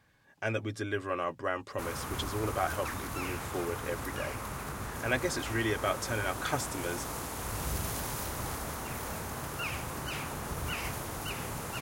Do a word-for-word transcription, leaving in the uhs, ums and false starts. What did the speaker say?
and that we deliver on our brand promise, which is all about helping people move forward every day. And I guess it's really about turning our customers